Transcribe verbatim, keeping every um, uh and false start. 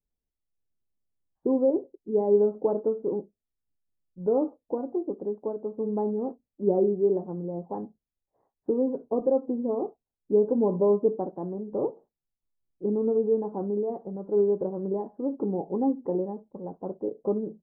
Subes y hay dos cuartos, un- dos cuartos o tres cuartos, un baño, y ahí vive la familia de Juan. Subes otro piso y hay como dos departamentos. En uno vive una familia, en otro vive otra familia. Subes como unas escaleras por la parte, con